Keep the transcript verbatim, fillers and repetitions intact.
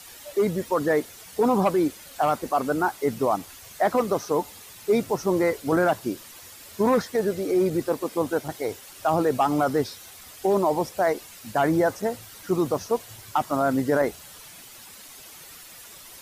এই বিপর্যয় কোনোভাবেই এড়াতে পারবেন না এরদোয়ান। এখন দর্শক, এই প্রসঙ্গে বলে রাখি, তুরস্কে যদি এই বিতর্ক চলতে থাকে তাহলে বাংলাদেশ কোন অবস্থায় দাঁড়িয়ে আছে শুধু দর্শক আপনারা নিজেরাই